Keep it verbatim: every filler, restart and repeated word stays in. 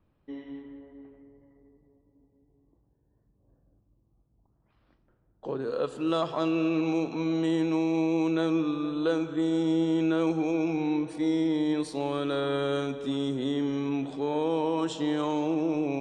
قد أفلح المؤمنون الذين هم في صلاتهم خاشعون